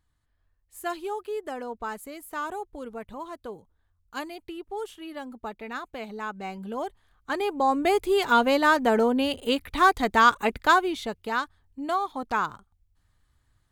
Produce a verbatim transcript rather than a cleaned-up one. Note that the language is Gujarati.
સહયોગી દળો પાસે સારો પુરવઠો હતો અને ટીપુ શ્રીરંગપટણા પહેલાં બેંગ્લોર અને બોમ્બેથી આવેલા દળોને એકઠા થતા અટકાવી શક્યા નહોતા.